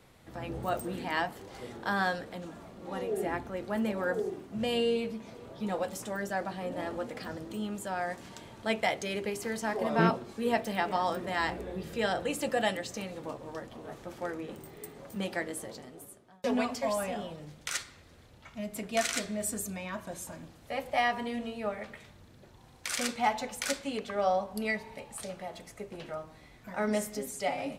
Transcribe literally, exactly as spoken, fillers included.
What we have um, and what exactly, when they were made, you know, what the stories are behind them, what the common themes are. Like that database we were talking about, we have to have all of that. We feel at least a good understanding of what we're working with before we make our decisions. The winter scene. And it's a gift of Missus Matheson. Fifth Avenue, New York. Saint Patrick's Cathedral, near Saint Patrick's Cathedral, Armistice Day.